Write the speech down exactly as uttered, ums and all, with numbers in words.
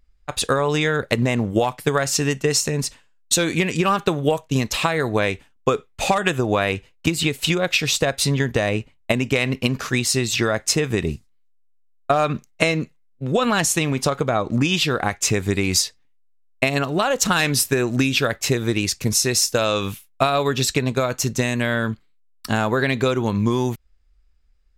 earlier and then walk the rest of the distance. So you know you don't have to walk the entire way, but part of the way gives you a few extra steps in your day, and again increases your activity. Um, and one last thing, we talk about leisure activities, and a lot of times the leisure activities consist of, oh, we're just going to go out to dinner, uh, we're going to go to a movie.